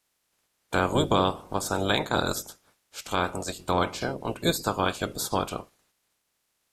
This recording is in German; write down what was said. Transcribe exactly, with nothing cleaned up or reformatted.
Darüber, was ein Lenker ist, streiten sich Deutsche und Österreicher bis heute.